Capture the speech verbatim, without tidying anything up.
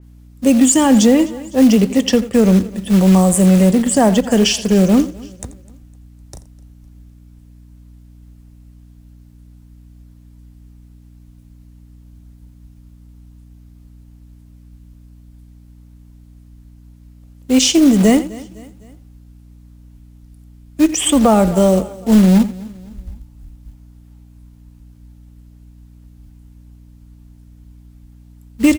Ve güzelce öncelikle çırpıyorum bütün bu malzemeleri. Güzelce karıştırıyorum. Ve şimdi de üç su bardağı unu, bir